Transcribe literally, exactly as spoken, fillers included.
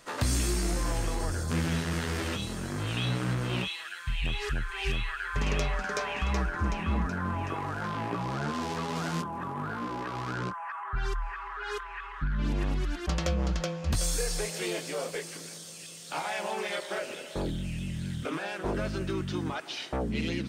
Is your victory. I am only a president. The man who doesn't do too much, he leaves